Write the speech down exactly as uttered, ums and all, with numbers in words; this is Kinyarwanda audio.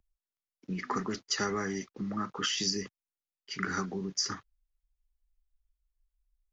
igikorwa cyabaye umwaka ushize kigahagurutsa